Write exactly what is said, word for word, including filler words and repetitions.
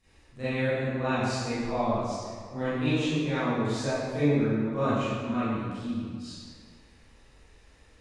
There at last they paused, where an ancient gaoler sat fingering a bunch of mighty keys.